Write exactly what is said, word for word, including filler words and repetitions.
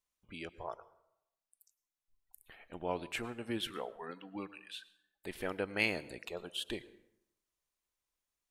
be upon him. And while the children of Israel were in the wilderness, they found a man that gathered sticks